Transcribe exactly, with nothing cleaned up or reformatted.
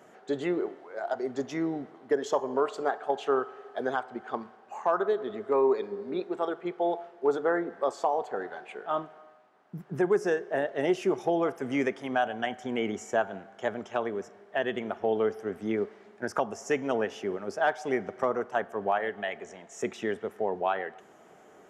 Did you, I mean, did you get yourself immersed in that culture and then have to become part of it? Did you go and meet with other people? Was it very a solitary venture? Um, there was a, a, an issue, Whole Earth Review, that came out in nineteen eighty-seven. Kevin Kelly was editing the Whole Earth Review, and it was called The Signal Issue, and it was actually the prototype for Wired magazine, six years before Wired.